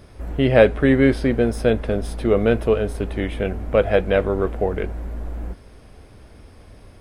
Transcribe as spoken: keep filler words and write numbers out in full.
He had previously been sentenced to a mental institution but had never reported.